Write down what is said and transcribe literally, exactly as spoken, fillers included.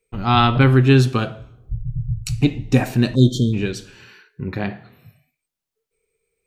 uh, beverages, but it definitely changes. Okay.